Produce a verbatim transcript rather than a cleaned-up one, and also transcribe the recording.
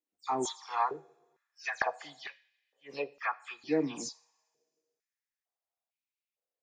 Austral, la capilla tiene capellones.